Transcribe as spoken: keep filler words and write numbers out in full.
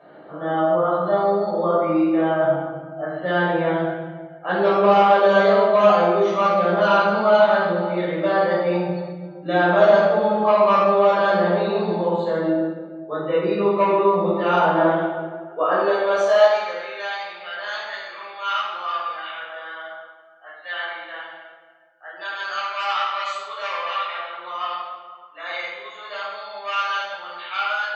أخذناه أخذا وبيلا. الثانية أن الله لا يرضى أن يشرك معه أحد في عبادته، لا ملك مقرب ولا نبي مرسل. والدليل قوله تعالى: وأن المساجد لله فلا تدعوا مع الله أحدا. الثالثة أن من أطاع الرسول ووحد الله لا يجوز له